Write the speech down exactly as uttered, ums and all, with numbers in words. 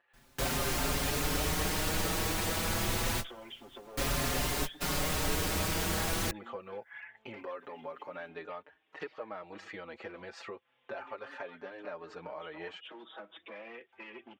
میکانو این بار دنبال کنندگان طبق معمول فیونا کلمنس رو در حال خریدن لوازم آرایش